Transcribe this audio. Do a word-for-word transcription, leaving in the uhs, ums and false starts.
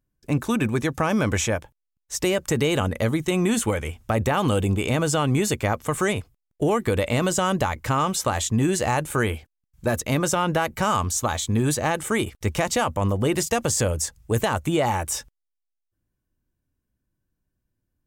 included with your Prime membership. Stay up to date on everything newsworthy by downloading the Amazon Music app for free or go to amazon.com slash news ad free. That's amazon.com slash news ad free to catch up on the latest episodes without the ads.